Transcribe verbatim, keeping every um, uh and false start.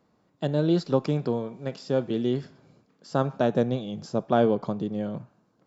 analysts looking to next year believe some tightening in supply will continue